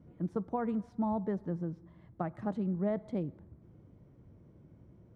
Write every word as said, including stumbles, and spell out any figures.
in supporting small businesses by cutting red tape.